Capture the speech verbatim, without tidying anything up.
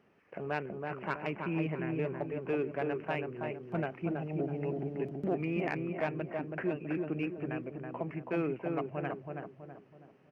ทางด้านทักษะไอทีขนาดเรื่องคอมพิวเตอร์การนำใช้ขณะที่มันยังบ่มีโน้ตบุ๊กเลยบ่มีอันการบันทึกเครื่องอิเล็กทรอนิกส์ขนาดแบบคอมพิวเตอร์สำหรับขนาด